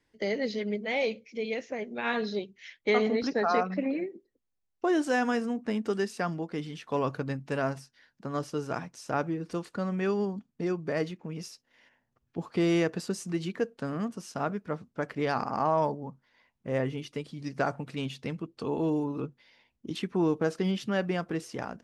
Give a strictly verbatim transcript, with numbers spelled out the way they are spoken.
Entende? Gemini cria essa imagem e Tá aí no instante complicado. cria. Pois é, mas não tem todo esse amor que a gente coloca dentro das, das nossas artes, sabe? Eu tô ficando meio, meio bad com isso. Porque a pessoa se dedica tanto, sabe, pra para criar algo. É, a gente tem que lidar com o cliente o tempo todo. E, tipo, parece que a gente não é bem apreciado.